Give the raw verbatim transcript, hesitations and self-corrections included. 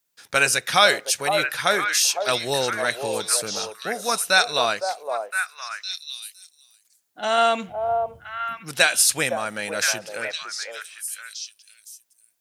But as a coach, when you coach a world record swimmer, what's that like? Um, that swim, I mean, I should. Uh,